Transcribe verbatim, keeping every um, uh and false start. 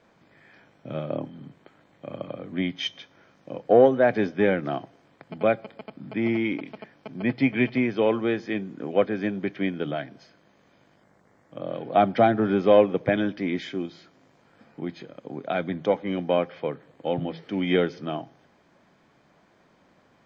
um, uh, reached. Uh, all that is there now. But the nitty-gritty is always in what is in between the lines. Uh, I'm trying to resolve the penalty issues, which I've been talking about for almost two years now.